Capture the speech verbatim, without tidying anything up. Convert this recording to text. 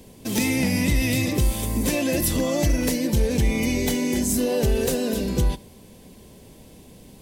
دي دلت حری بریزه